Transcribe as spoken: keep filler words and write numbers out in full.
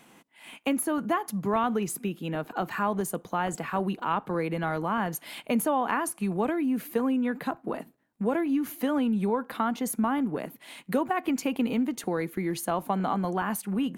And so that's broadly speaking of, of how this applies to how we operate in our lives. And so I'll ask you, what are you filling your cup with? What are you filling your conscious mind with? Go back and take an inventory for yourself on the, on the last week.